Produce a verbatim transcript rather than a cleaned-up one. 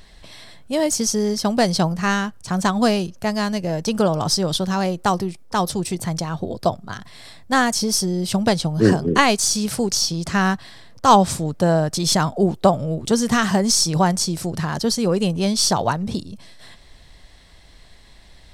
因为其实熊本熊他常常会，刚刚那个金阁楼老师有说他会到处到处去参加活动嘛，那其实熊本熊很爱欺负其他道府的吉祥物动物，就是他很喜欢欺负他，就是有一点点小顽皮。